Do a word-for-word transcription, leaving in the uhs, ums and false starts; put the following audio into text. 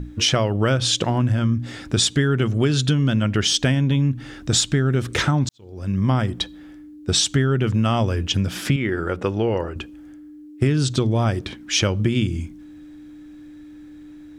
shall rest on him, the spirit of wisdom and understanding, the spirit of counsel and might, the spirit of knowledge and the fear of the Lord. His delight shall be